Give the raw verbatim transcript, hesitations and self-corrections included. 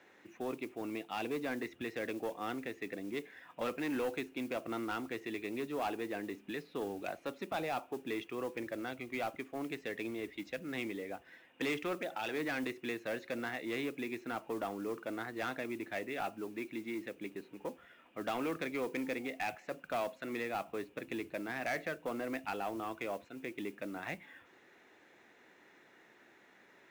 Four के phone में always on display setting को ऑन कैसे करेंगे और अपने लॉक स्क्रीन पे अपना नाम कैसे लिखेंगे जो ऑलवेज ऑन डिस्प्ले शो होगा। सबसे पहले आपको प्ले स्टोर ओपन करना है, क्योंकि आपके फोन की सेटिंग में ये फीचर नहीं मिलेगा। प्ले स्टोर पे ऑलवेज ऑन डिस्प्ले सर्च करना है, यही एप्लीकेशन आपको डाउनलोड करना है। जहां का भी दिखाई दे आप लोग देख लीजिए इस एप्लीकेशन को और डाउनलोड करके ओपन करेंगे। एक्सेप्ट का ऑप्शन मिलेगा, आपको इस पर क्लिक करना है। राइट साइड कॉर्नर में अलाउ नाउ के ऑप्शन पे क्लिक करना है